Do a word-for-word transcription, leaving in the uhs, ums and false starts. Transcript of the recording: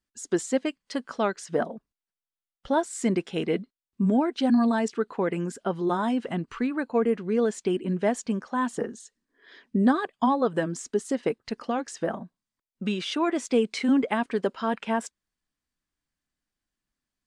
specific to Clarksville, plus syndicated more generalized recordings of live and pre-recorded real estate investing classes, not all of them specific to Clarksville. Be sure to stay tuned after the podcast